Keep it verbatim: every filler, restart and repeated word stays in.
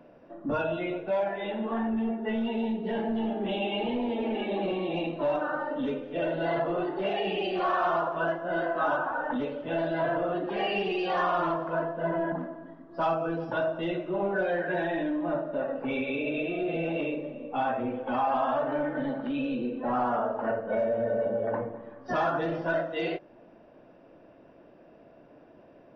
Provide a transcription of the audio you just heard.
बलिकड़े मन ते जन्मे का लिख लो जैया पत का लिख लो जैया पत सब सत्य गुण रहमत के आहे कारण जीता सत सब सत्य